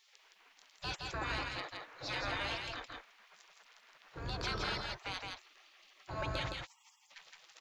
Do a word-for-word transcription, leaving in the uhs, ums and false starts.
Не делай опять. У меня